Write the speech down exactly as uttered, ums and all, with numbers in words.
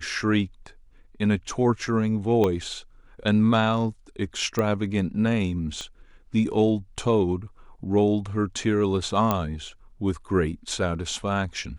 shrieked in a torturing voice and mouthed extravagant names, the old toad rolled her tearless eyes with great satisfaction.